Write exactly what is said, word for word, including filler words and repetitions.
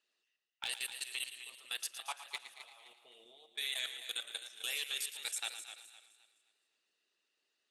Aí depende quanto mais toca, ele fala um com o Uber, aí o Uber é brasileiro, eles começaram a